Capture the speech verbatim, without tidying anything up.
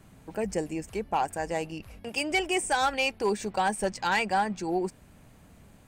होकर जल्दी उसके पास आ जाएगी। किंजल के सामने तोशु का सच आएगा जो